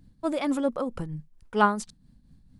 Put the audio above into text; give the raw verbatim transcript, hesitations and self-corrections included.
Pull the envelope open. Glance